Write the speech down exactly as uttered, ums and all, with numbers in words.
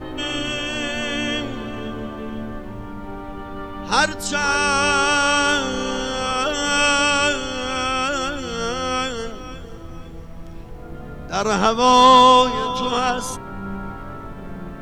هرچند در هوای تو هست